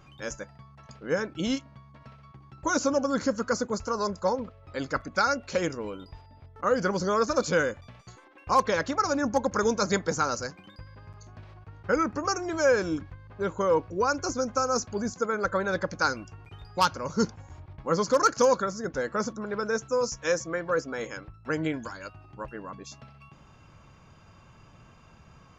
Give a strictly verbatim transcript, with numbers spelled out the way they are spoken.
Este. Bien, y... ¿cuál es el nombre del jefe que ha secuestrado Hong Kong? El Capitán K. Rool. Ay, tenemos que ganar esta noche. Ok, aquí van a venir un poco preguntas bien pesadas, eh. En el primer nivel del juego, ¿cuántas ventanas pudiste ver en la cabina del capitán? Cuatro. Pues eso es correcto. ¿Cuál es el siguiente? ¿Cuál es el primer nivel de estos? Es Mayberry's Mayhem. Ringing Riot. Rocky Rubbish.